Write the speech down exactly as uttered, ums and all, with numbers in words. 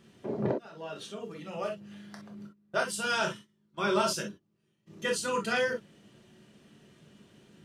Not a lot of snow, but you know what? That's uh, my lesson. Get snow tired?